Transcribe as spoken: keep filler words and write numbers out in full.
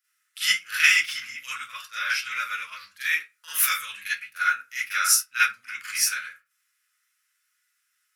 qui rééquilibre le partage de la valeur ajoutée en faveur du capital et casse la boucle prix-salaire.